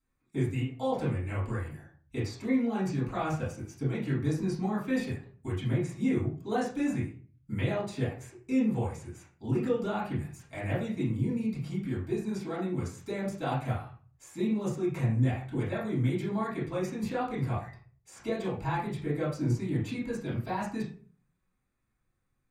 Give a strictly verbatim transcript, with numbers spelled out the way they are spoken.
is the ultimate no-brainer. It streamlines your processes to make your business more efficient, which makes you less busy. Mail checks, invoices, legal documents, and everything you need to keep your business running with Stamps dot com. Seamlessly connect with every major marketplace and shopping cart. Schedule package pickups and see your cheapest and fastest